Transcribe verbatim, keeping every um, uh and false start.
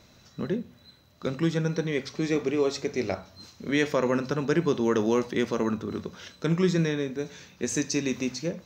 ನೋಡಿ ಕನ್ಕ್ಲೂಷನ್ ಅಂತ ನೀವು ಎಕ್ಸ್ಕ್ಲೂಸಿವ್ ಬರೆಯೋ ಅವಶ್ಯಕತೆ ಇಲ್ಲ, ವೇ ಫಾರ್ವರ್ಡ್ ಅಂತಲೂ ಬರಿಬೋದು. ವರ್ಡ್ ವರ್ಡ್ ವೇ ಫಾರ್ವರ್ಡ್ ಅಂತ ಬರೋದು. ಕನ್ಕ್ಲೂಷನ್ ಏನಿದೆ, ಎಸ್ ಎಚ್ ಎಲ್ ಇತ್ತೀಚೆಗೆ